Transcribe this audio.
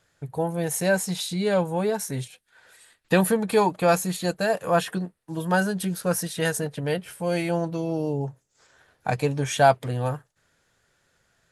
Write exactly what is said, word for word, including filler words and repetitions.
Me convencer a assistir, eu vou e assisto. Tem um filme que eu, que eu assisti até, eu acho que um dos mais antigos que eu assisti recentemente foi um do, aquele do Chaplin lá.